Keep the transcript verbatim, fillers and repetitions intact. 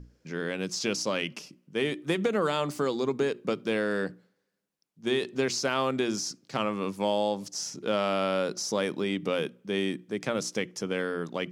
and it's just like they they've been around for a little bit, but their they, their sound is kind of evolved uh, slightly, but they they kind of stick to their like